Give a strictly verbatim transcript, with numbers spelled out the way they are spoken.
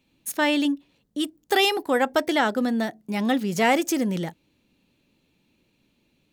Tax filing ഇത്രയും കുഴപ്പത്തിലാകുമെന്ന് ഞങ്ങൾ വിചാരിച്ചിരുന്നില്ല!